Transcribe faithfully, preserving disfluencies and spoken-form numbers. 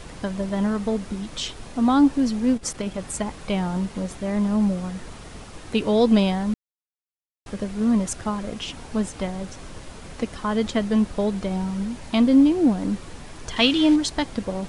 of the venerable beech, among whose roots they had sat down, was there no more. The old man, for the ruinous cottage, was dead. The cottage had been pulled down, and a new one, tidy and respectable,